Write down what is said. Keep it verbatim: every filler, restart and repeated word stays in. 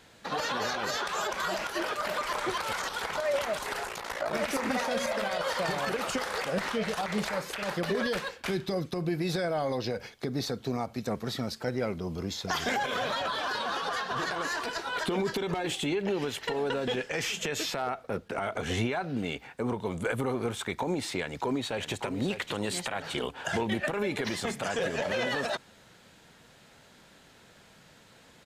Prečo by sa strácal? Prečo? Ešte, aby sa strácal. Bude, to, to by vyzeralo, že keby sa tu napýtal, prosím vás, kadiaľ do Bruselu. K tomu treba ešte jednu vec povedať, že ešte sa žiadny Euró, Európskej komisii, ani komisia, ešte tam nikto nestratil. Bol by prvý, keby sa stratil.